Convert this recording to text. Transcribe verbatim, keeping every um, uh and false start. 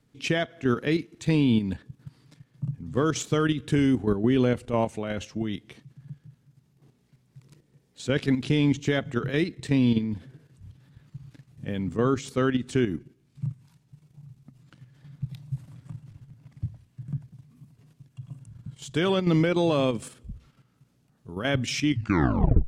chapter eighteen, verse thirty-two, where we left off last week. Second Kings chapter eighteen and verse thirty-two. Still in the middle of Rabshakeh.